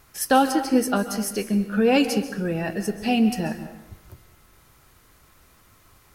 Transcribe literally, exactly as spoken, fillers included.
Started his artistic and creative career as a painter.